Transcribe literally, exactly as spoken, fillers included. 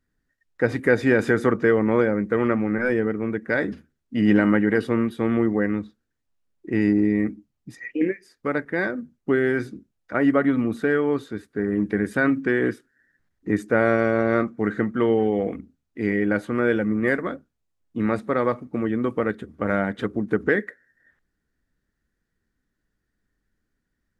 Casi casi hacer sorteo, ¿no? De aventar una moneda y a ver dónde cae. Y la mayoría son, son muy buenos. Eh, si vienes para acá, pues hay varios museos, este, interesantes. Está, por ejemplo, eh, la zona de la Minerva y más para abajo, como yendo para, Cha- para Chapultepec.